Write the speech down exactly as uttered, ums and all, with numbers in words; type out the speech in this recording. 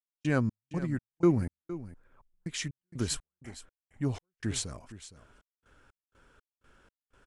Jim, what are you doing? What makes you do this? You'll hurt yourself.